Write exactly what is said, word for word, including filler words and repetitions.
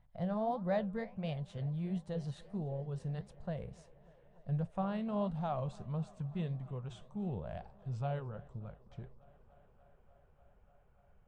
An old red-brick mansion used as a school was in its place, and a fine old house it must have been to go to school at, as I recollect it.